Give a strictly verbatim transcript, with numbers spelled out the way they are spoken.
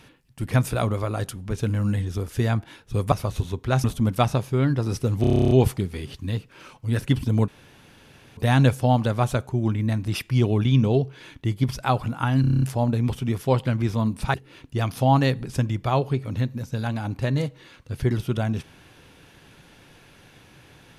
Du kannst vielleicht, oder vielleicht, du bist ja noch nicht so firm, so was, was du so Plastik musst du mit Wasser füllen, das ist dann Wurfgewicht, nicht? Und jetzt gibt es eine moderne Form der Wasserkugel, die nennt sich Spirulino. Die gibt es auch in allen Formen, die musst du dir vorstellen wie so ein Pfeil. Die haben vorne, sind die bauchig und hinten ist eine lange Antenne, da füllst du deine